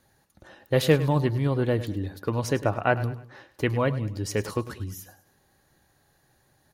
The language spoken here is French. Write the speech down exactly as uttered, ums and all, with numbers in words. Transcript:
L'achèvement des murs de la ville, commencé par Hanno, témoigne de cette reprise.